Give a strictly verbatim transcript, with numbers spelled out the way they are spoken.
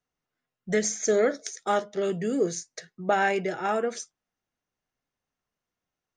The shirts are produced by the out of